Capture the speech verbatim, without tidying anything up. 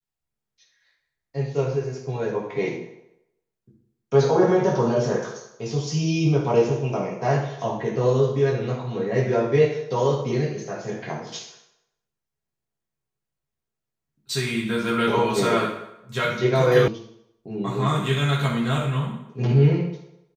Entonces es como de, ok, pues obviamente poner cercas. Eso sí me parece fundamental, aunque todos vivan en una comunidad y vivan bien, todo tiene que estar cercano. Sí, desde luego, o Porque sea, ya llega a creo haber que, un... ajá, un- llegan a caminar, ¿no? Ujú.